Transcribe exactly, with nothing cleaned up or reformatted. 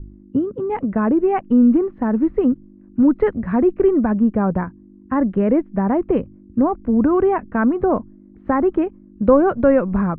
ᱤᱧ ᱤᱧᱟᱹᱜ ᱜᱟᱹᱰᱤ ᱨᱮᱭᱟᱜ ᱤᱧᱡᱤᱱ ᱥᱟᱨᱵᱷᱤᱥᱤᱝ ᱢᱩᱪᱟᱹᱫ ᱜᱷᱟᱹᱲᱤᱠ ᱨᱤᱧ ᱵᱟᱹᱜᱤ ᱠᱟᱣᱫᱟ ᱟᱨ ᱜᱮᱨᱮᱡ ᱫᱟᱨᱟᱭᱛᱮ ᱱᱚᱶᱟ ᱯᱩᱨᱟᱹᱣ ᱨᱮᱭᱟᱜ ᱠᱟᱹᱢᱤ ᱫᱚ ᱥᱟᱹᱨᱤᱜᱮ ᱫᱚᱭᱚᱜ ᱫᱚᱭᱚᱜ ᱵᱷᱟᱵᱽ ᱾